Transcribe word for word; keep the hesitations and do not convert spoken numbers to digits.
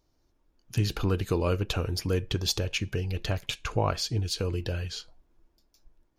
These political overtones led to the statue being attacked twice in its early days.